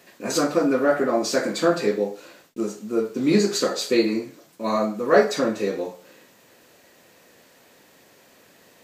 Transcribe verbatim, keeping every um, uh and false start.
And as I'm putting the record on the second turntable, the, the, the music starts fading on the right turntable.